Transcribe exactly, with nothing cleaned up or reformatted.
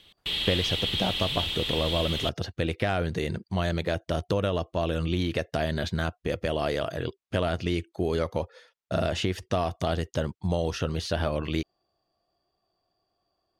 pelissä, että pitää tapahtua, että ollaan valmiit laittaa se peli käyntiin. Miami käyttää todella paljon liikettä ennen snappia pelaajia, eli pelaajat liikkuu joko äh, shiftaa tai sitten motion, missä he on liikkeellä.